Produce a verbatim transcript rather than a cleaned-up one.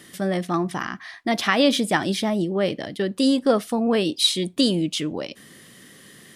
分类方法。那茶叶是讲一山一味的，就第一个风味是地域之味。